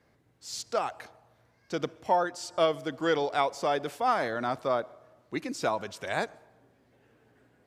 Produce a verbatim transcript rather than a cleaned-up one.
stuck to the parts of the griddle outside the fire. And I thought, we can salvage that.